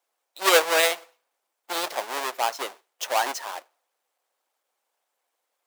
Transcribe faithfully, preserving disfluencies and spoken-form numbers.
夜辉第一桶会不会发现传产？